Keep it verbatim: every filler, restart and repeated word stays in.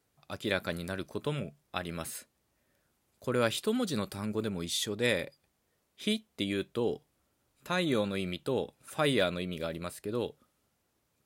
明らかになることもあります。これは一文字の単語でも一緒で、火っていうと太陽の意味とファイヤーの意味がありますけど、